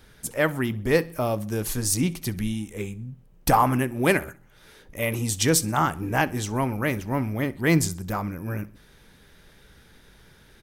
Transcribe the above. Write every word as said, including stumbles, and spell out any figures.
every bit of the physique to be a dominant winner. And he's just not. And that is Roman Reigns. Roman Reigns is the dominant winner.